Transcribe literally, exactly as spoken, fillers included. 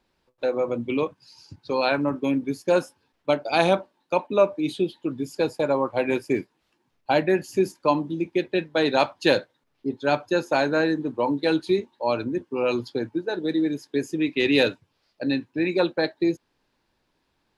whatever below. So I am not going to discuss, but I have a couple of issues to discuss here about hydrated cyst. Hydrated cyst complicated by rupture. It ruptures either in the bronchial tree or in the pleural space. These are very, very specific areas. And in clinical practice,